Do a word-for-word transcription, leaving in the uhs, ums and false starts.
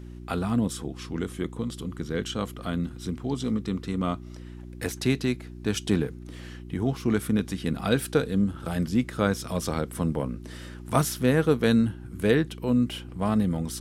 Alanus Hochschule für Kunst und Gesellschaft ein Symposium mit dem Thema Ästhetik der Stille. Die Hochschule findet sich in Alfter im Rhein-Sieg-Kreis außerhalb von Bonn. Was wäre, wenn Welt- und Wahrnehmungs